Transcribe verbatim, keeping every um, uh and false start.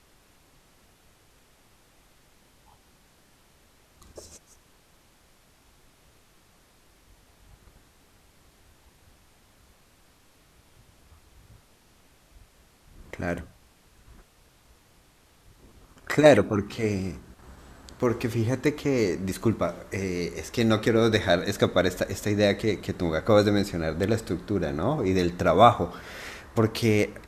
Claro. Claro, porque, porque fíjate que, disculpa, eh, es que no quiero dejar escapar esta, esta idea que, que tú acabas de mencionar de la estructura, ¿no? Y del trabajo. Porque